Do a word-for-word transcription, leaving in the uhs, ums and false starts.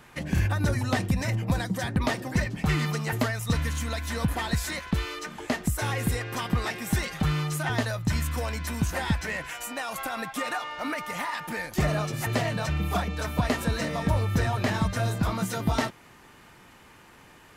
I know you liking it when I grab the mic and rip. Even your friends look at you like you're a pile of shit. Size it, popping like it's it. Side of these corny dudes rapping. So now it's time to get up and make it happen. Get up, stand up, fight the fight to live. I won't fail now, cause I'm a survivor.